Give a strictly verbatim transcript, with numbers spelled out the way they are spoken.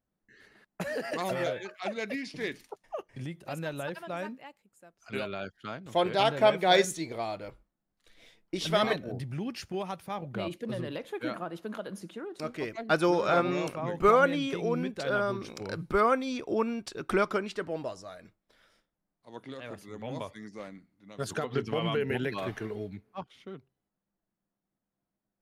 An der die steht. Liegt an der Lifeline. An der Lifeline. Okay. Von da kam Geisty gerade. Ich war mit. Die Blutspur hat Faruk gehabt. Nee, ich bin also, in Electrical ja. gerade. Ich bin gerade in Security. Okay, also ähm, Bernie und ähm, Bernie und Klör können nicht der Bomber sein. Aber Klör könnte der Morphling sein. Es gab eine Bombe im Electrical oben. Ach, schön.